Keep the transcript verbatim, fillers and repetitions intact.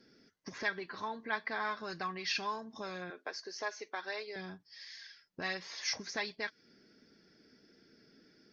pour faire des grands placards euh, dans les chambres, euh, parce que ça, c'est pareil. Euh, bah, je trouve ça hyper